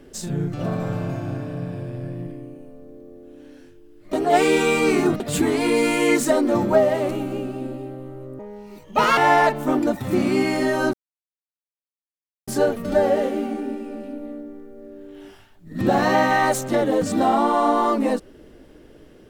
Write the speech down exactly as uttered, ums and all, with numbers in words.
survive. And leave the trees and the way back from the fields of play. Lasted as long as